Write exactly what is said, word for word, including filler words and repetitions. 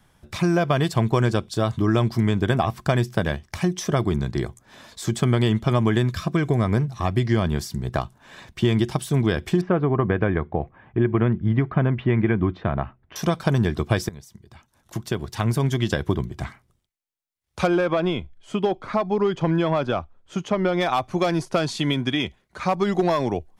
탈레반이 정권을 잡자 놀란 국민들은 아프가니스탄을 탈출하고 있는데요. 수천 명의 인파가 몰린 카불 공항은 아비규환이었습니다. 비행기 탑승구에 필사적으로 매달렸고 일부는 이륙하는 비행기를 놓지 않아 추락하는 일도 발생했습니다. 국제부 장성주 기자의 보도입니다. 탈레반이 수도 카불을 점령하자 수천 명의 아프가니스탄 시민들이 카불 공항으로